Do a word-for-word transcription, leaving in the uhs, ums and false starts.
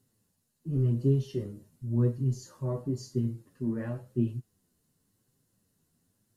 In addition, wood is harvested throughout the